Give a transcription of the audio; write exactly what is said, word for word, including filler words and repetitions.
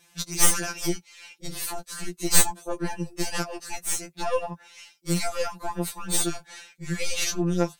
Les salariés, il faut traiter son problème dès la rentrée de septembre. Il y aurait encore en France huit chômeurs